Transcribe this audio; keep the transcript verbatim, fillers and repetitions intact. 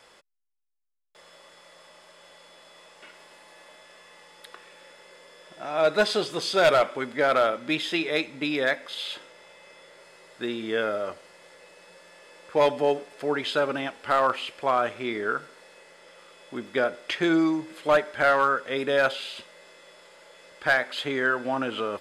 Uh, this is the setup. We've got a B C eight D X, the uh, twelve volt forty-seven amp power supply here. We've got two Flight Power eight S packs here. One is a